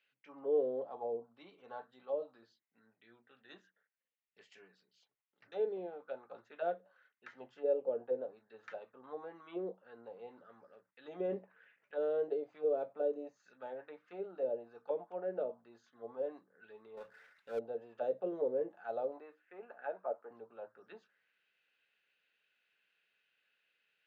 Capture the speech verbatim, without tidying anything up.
to know about the energy loss this due to this hysteresis. Then you can consider this material contain with this dipole moment mu and the n number of element, and if you apply this magnetic field, there is a component of this moment linear, and that is dipole moment along this field and perpendicular to this